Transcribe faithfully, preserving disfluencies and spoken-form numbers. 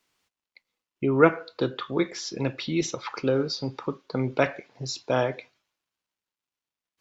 He wrapped the twigs in a piece of cloth and put them back in his bag.